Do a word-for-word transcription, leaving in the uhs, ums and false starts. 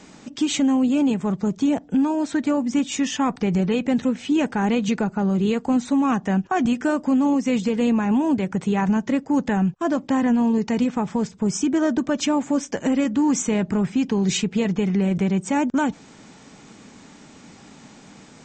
Chișinăuienii vor plăti nouă sute optzeci și șapte de lei pentru fiecare gigacalorie consumată, adică cu nouăzeci de lei mai mult decât iarna trecută. Adoptarea noului tarif a fost posibilă după ce au fost reduse profitul și pierderile de rețea la